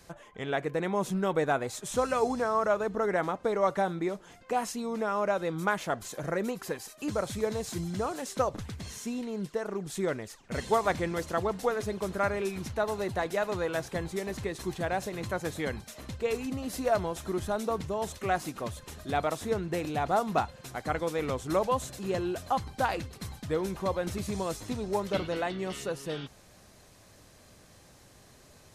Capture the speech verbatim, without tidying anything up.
en la que tenemos novedades. Solo una hora de programa, pero a cambio casi una hora de mashups, remixes y versiones non-stop, sin interrupciones. Recuerda que en nuestra web puedes encontrar el listado detallado de las canciones que escucharás en esta sesión, que iniciamos cruzando dos clásicos, la versión de La Bamba a cargo de Los Lobos y el Uptight de un jovencísimo Stevie Wonder del año sesenta.